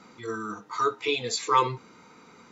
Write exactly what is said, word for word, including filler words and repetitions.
your heart pain is from.